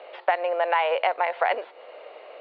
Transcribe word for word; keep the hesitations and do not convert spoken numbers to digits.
spending the night at my friend's